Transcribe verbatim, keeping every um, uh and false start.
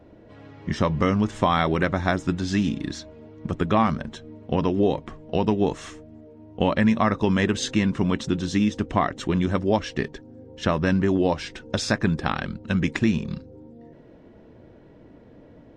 You shall burn with fire whatever has the disease, but the garment, or the warp, or the woof, or any article made of skin from which the disease departs when you have washed it, shall then be washed a second time, and be clean.